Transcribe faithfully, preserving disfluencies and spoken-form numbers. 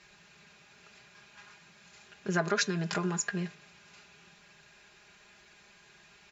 Заброшенное метро в Москве.